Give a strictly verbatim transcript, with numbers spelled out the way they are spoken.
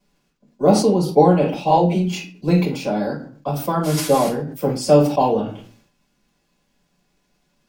Russell was born at Holbeach, Lincolnshire, a farmer's daughter from South Holland.